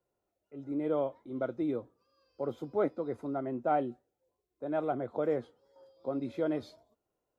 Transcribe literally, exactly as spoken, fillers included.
el dinero invertido. Por supuesto que es fundamental tener las mejores condiciones